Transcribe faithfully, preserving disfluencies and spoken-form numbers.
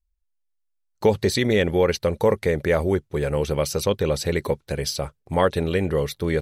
Kohti Simien vuoriston korkeimpia huippuja nousevassa sotilashelikopterissa Martin Lindros tuijotti